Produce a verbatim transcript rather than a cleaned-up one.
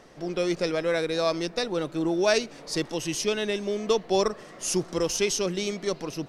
punto de vista del valor agregado ambiental, bueno, que Uruguay se posicione en el mundo por sus procesos limpios, por sus